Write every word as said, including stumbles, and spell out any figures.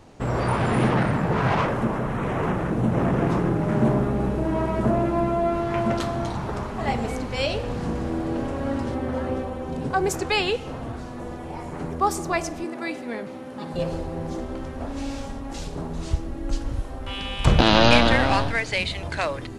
Hello, Mister B. Oh, Mister B? The boss is waiting for you in the briefing room. Thank you. Enter authorization code.